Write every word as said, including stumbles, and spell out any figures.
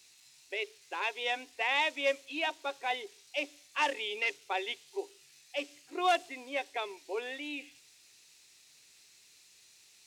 Betaviem, taviem, iapakal, es arine paliku, es kruat in ia kambolis.